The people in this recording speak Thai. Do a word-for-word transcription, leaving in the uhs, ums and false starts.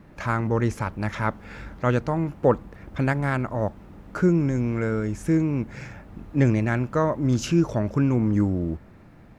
ทางบริษัทนะครับเราจะต้องปลดพนักงานออกครึ่งหนึ่งเลยซึ่งหนึ่งในนั้นก็มีชื่อของคุณหนุ่มอยู่